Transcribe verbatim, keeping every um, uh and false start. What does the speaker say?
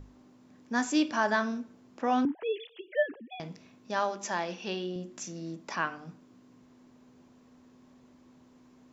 Nasi Padang Prawn Paste Chicken and Yao Cai Hei Ji Tang